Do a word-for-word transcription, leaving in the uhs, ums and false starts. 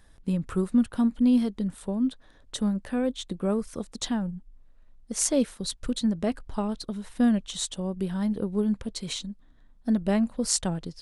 The improvement company had been formed to encourage the growth of the town. A safe was put in the back part of a furniture store behind a wooden partition, and a bank was started.